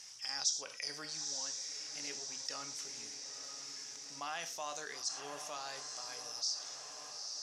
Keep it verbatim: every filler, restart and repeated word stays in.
Ask whatever you want, and it will be done for you. My Father is glorified by this.